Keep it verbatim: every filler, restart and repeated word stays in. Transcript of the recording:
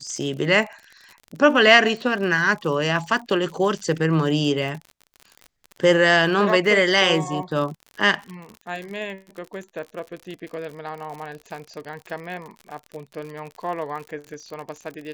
possibile. Proprio lei è ritornato e ha fatto le corse per morire, per eh, non Però vedere questo, l'esito. Eh, mm, ahimè, que- questo è proprio tipico del melanoma, nel senso che anche a me, appunto, il mio oncologo, anche se sono passati